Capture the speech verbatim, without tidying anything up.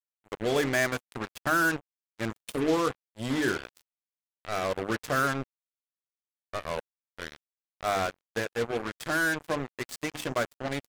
the woolly mammoth to return in four years. Uh, return, uh-oh, uh, that it will return from extinction by twenty